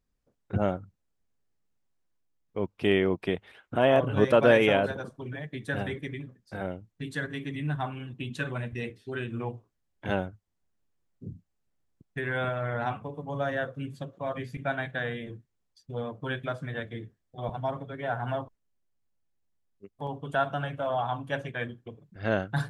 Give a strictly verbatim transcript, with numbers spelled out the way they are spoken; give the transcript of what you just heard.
हाँ। Okay okay. हाँ यार, और एक होता तो बार है ऐसा हो गया यार। था स्कूल में, टीचर हाँ डे के दिन। हाँ टीचर डे के दिन हम टीचर बने थे पूरे लोग। हाँ फिर अ, हमको तो बोला यार तुम सबको अभी सिखाना क्या है, तो पूरे क्लास में जाके, तो हमारे को तो क्या, हमारे को कुछ आता नहीं था, हम क्या सिखाए दूसरों को। हाँ